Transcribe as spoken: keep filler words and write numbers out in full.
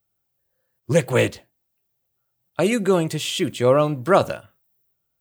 Liquid! Are you going to shoot your own brother?